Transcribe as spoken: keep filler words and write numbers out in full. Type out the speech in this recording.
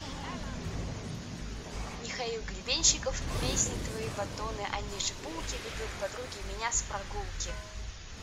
Михаил Гребенщиков, песни твои батоны, они же булки, ведут подруги меня с прогулки.